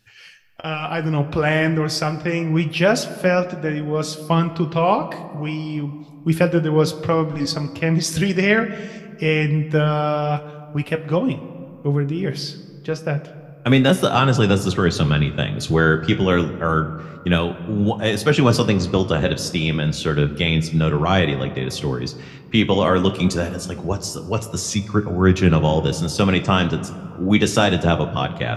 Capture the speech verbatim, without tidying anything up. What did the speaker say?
uh, I don't know, planned or something. We just felt that it was fun to talk. We we felt that there was probably some chemistry there, and uh, we kept going over the years. Just that. I mean, that's the, honestly, that's the story of so many things where people are, are, you know, especially when something's built ahead of steam and sort of gains notoriety like Data Stories, people are looking to that. It's like, what's the, what's the secret origin of all this? And so many times it's, we decided to have a podcast